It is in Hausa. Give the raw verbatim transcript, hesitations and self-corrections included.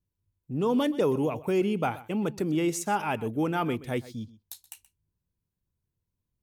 Noman dauro akwai riba in mutum ya yi sa'a da gona mai taki.